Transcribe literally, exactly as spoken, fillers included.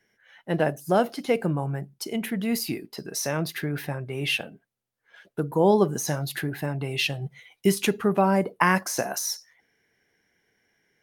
And I'd love to take a moment to introduce you to the Sounds True Foundation. The goal of the Sounds True Foundation is to provide access